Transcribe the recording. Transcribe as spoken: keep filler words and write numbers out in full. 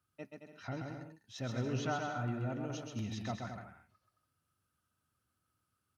Hank se rehúsa a ayudarlos y escapa.